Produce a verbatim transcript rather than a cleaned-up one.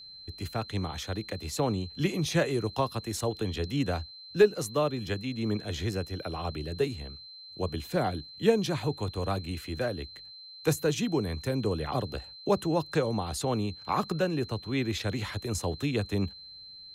اتفاق مع شركة سوني لإنشاء رقاقة صوت جديدة للإصدار الجديد من أجهزة الألعاب لديهم، وبالفعل ينجح كوتوراغي في ذلك. تستجيب نينتندو لعرضه وتوقع مع سوني عقداً لتطوير شريحة صوتية